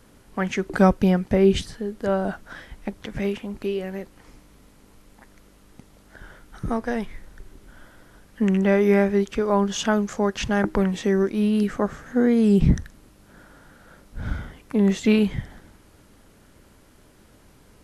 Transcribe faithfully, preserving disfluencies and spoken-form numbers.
once you copy and paste the activation key in it. Okay, and there you have it, your own SoundForge nine point oh E for free. You see